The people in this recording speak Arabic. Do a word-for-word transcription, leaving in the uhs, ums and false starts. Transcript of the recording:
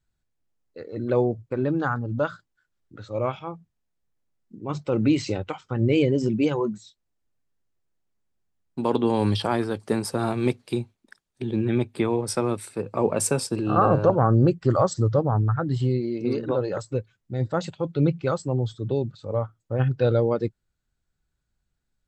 لو اتكلمنا عن البخت، بصراحة ماستر بيس، يعني تحفة فنية نزل بيها ويجز. برضو مش عايزك تنسى ميكي، لأن ميكي هو سبب في أو أساس اه ال طبعا ميكي الاصل طبعا، ما حدش ي- يقدر ي- بالظبط. اصل ما ينفعش تحط ميكي اصلا وسط دول بصراحة. فانت لو